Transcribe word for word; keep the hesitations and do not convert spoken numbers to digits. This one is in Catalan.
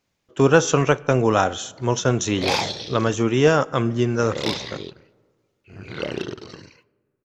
Les obertures són rectangulars, molt senzilles, la majoria amb llinda de fusta.